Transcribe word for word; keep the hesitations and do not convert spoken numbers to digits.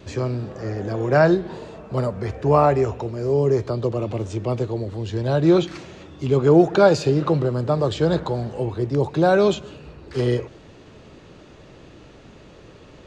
Eh, laboral, bueno, vestuarios, comedores, tanto para participantes como funcionarios, y lo que busca es seguir complementando acciones con objetivos claros. Eh,